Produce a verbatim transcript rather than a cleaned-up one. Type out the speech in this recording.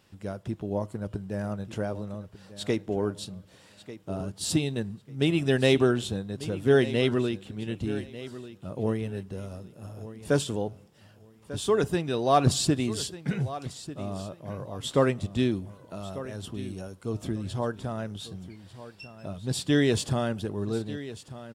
We've got people walking up and down and traveling on skateboards and uh, seeing and meeting their neighbors, and it's a very neighborly, community-oriented uh, uh, festival. The sort of thing that a lot of cities uh, are, are starting to do uh, as we uh, go through these hard times and uh, mysterious times that we're living in.